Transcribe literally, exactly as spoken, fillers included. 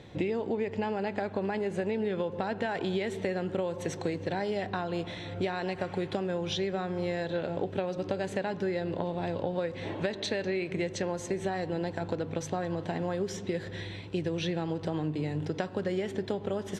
Dio uvijek nama nekako manje zanimljivo pada i jeste jedan proces koji traje, ali ja nekako i tome uživam jer upravo zbog toga se radujem ovaj, ovoj večeri gdje ćemo svi zajedno nekako da proslavimo taj moj uspjeh i da uživamo u tom ambijentu. Tako da jeste to proces